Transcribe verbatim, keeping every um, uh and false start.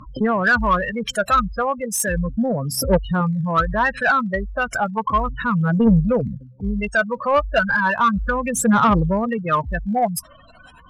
Klara har riktat anklagelser mot Måns och han har därför anlitat advokat Hanna Lindblom. Enligt advokaten är anklagelserna allvarliga och att Måns